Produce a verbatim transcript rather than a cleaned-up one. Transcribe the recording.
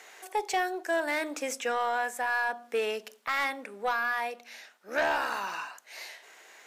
The jungle and his jaws are big and wide. Roar!